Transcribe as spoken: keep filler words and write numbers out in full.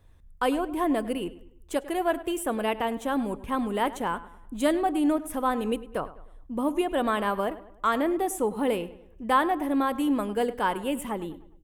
अयोध्या नगरीत चक्रवर्ती सम्राटांच्या मोठ्या मुलाच्या जन्मदिनोत्सवानिमित्त भव्य प्रमाणावर आनंद सोहळे, दानधर्मादी मंगल कार्ये झाली.